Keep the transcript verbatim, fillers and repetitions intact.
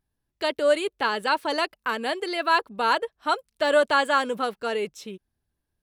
कटोरी ताजा फलक आनन्द लेबाक बाद हम तरोताजा अनुभव करैत छी।